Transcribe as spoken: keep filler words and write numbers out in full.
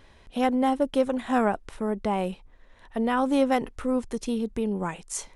He had never given her up for a day, and now the event proved that he had been right.